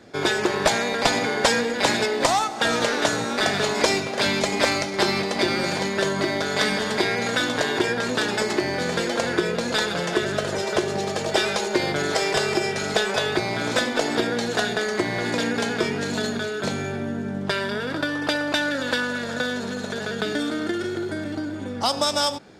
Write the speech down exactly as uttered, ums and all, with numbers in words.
Aman aman